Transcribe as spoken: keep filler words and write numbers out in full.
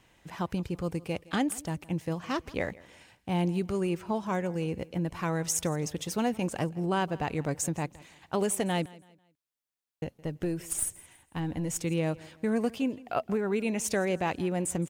helping people to get unstuck and feel happier. And you believe wholeheartedly that in the power of stories, which is one of the things I love about your books. In fact, Alyssa and I, the, the booths um, in the studio, we were looking, we were reading a story about you and some